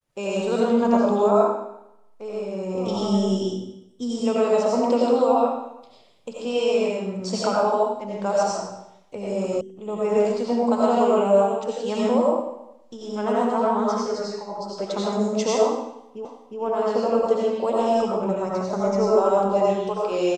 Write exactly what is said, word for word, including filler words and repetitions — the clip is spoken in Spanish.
Eh, yo también tengo una tortuga eh, y, y lo que me pasó con mi tortuga es que mm, se escapó de mi casa. Eh, los bebés que estuvimos buscando por mucho tiempo y no la encontramos más, entonces como que sospechamos mucho. Y, y bueno, eso lo conté en mi escuela y como que los maestros también se burlaron un poco de mí porque